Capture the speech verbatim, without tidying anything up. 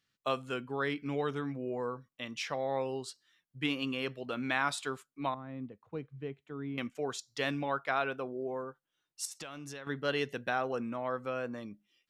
of the Great Northern War and Charles being able to mastermind a quick victory and force Denmark out of the war, stuns everybody at the Battle of Narva, and then